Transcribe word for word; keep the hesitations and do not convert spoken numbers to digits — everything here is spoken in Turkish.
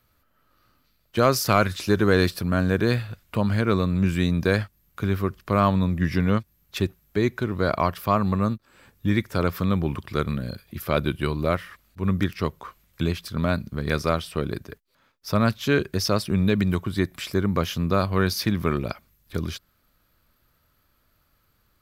Caz tarihçileri ve eleştirmenleri Tom Harrell'ın müziğinde Clifford Brown'un gücünü, Chet Baker ve Art Farmer'ın lirik tarafını bulduklarını ifade ediyorlar. Bunu birçok eleştirmen ve yazar söyledi. Sanatçı esas ününe bin dokuz yüz yetmişlerin başında Horace Silver'la çalıştı.